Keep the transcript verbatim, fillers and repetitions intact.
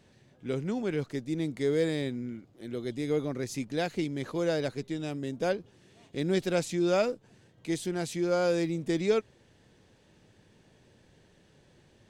los números que tienen que ver en, en lo que tiene que ver con reciclaje y mejora de la gestión ambiental en nuestra ciudad, que es una ciudad del interior.